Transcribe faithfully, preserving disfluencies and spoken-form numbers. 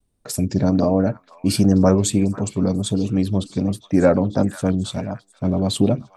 están tirando ahora y sin embargo siguen postulándose los mismos que nos tiraron tantos años a la, a la basura.